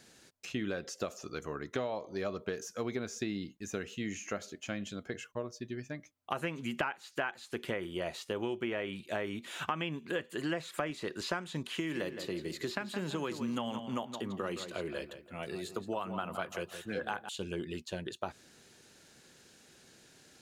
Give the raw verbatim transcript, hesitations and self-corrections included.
Q L E D stuff that they've already got, the other bits. Are we going to see, is there a huge drastic change in the picture quality, do we think? I think that's that's the key, yes. There will be a, a I mean, let's face it, the Samsung Q L E D T Vs, because Samsung has always non, not embraced OLED, right? It's the one manufacturer that absolutely turned its back